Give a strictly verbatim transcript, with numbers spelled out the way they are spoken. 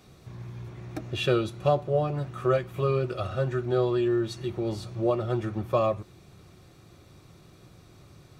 It shows pump one, correct fluid, one hundred milliliters equals one hundred five.